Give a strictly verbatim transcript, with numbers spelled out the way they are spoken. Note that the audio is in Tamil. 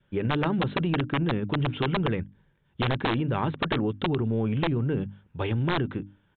என்னெல்லாம் வசதி இருக்குன்னு கொஞ்சம் சொல்லுங்களேன். எனக்கு இந்த ஹாஸ்பிட்டல் ஒத்து வருமோ இல்லையோன்னு பயமா இருக்கு.